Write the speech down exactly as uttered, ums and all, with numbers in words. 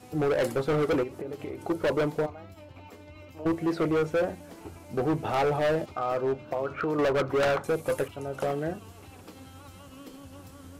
মোৰ এক বছৰ হৈ গ'ল এতিয়ালৈকে একো প্ৰব্লেম পোৱা নাই স্মুথলি চলি আছে বহুত ভাল হয় আৰু পাৱাৰফুল লগত দিয়া আছে প্ৰটেকচনৰ কাৰণে